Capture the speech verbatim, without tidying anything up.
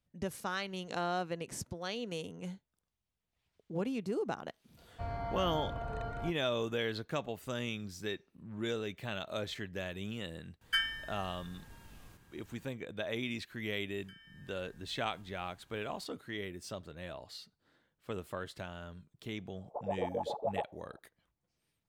defining of and explaining, what do you do about it? Well, you know, there's a couple things that really kind of ushered that in. Um, if we think the eighties created the, the shock jocks, but it also created something else for the first time, cable news network.